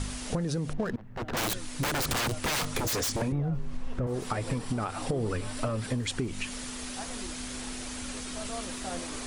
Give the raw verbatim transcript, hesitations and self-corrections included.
Point is important because what is called thought consists mainly, though I think not wholly, of inner speech.